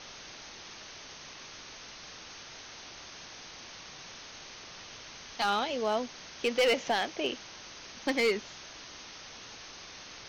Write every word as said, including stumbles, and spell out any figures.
Ay, wow, qué interesante. Pues